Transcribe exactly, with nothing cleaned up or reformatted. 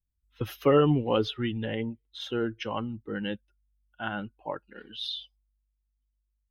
The firm was renamed Sir John Burnet and Partners.